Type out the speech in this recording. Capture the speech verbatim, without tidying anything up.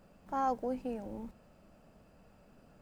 ป้ากูหิว